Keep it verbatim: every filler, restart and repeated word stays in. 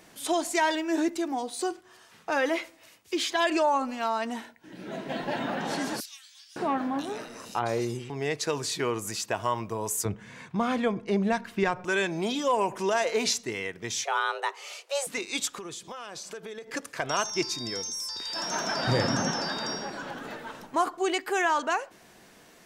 Sosyal mühitim olsun. Öyle işler yoğun yani. Sizi sormalı. Ay, olmaya çalışıyoruz işte hamdolsun. Malum emlak fiyatları New York'la eş değerde şu anda. Biz de üç kuruş maaşla böyle kıt kanaat geçiniyoruz. Makbule Kral ben.